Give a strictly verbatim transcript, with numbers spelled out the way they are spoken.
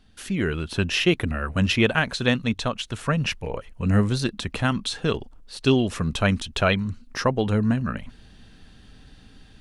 fear that had shaken her when she had accidentally touched the French boy on her visit to Camp's Hill still from time to time troubled her memory.